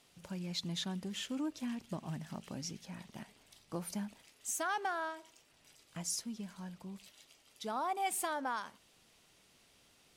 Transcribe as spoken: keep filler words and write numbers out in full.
پایش نشاند و شروع کرد با آنها بازی کردن. گفتم سمر. از توی حال گفت جان سمر.